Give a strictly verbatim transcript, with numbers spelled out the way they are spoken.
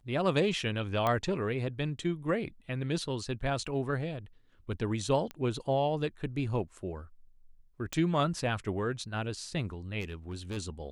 The elevation of the artillery had been too great, and the missiles had passed overhead, but the result was all that could be hoped for. For two months afterwards, not a single native was visible.